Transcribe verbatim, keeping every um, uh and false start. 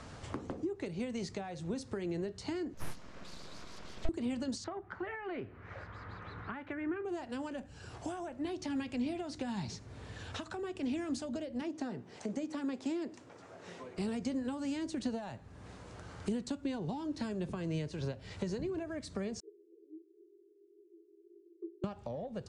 You could hear these guys whispering in the tent. You could hear them so clearly. I can remember that, and I wonder, wow, at nighttime I can hear those guys. How come I can hear them so good at nighttime, and daytime I can't? And I didn't know the answer to that. And it took me a long time to find the answer to that. Has anyone ever experienced? Not all the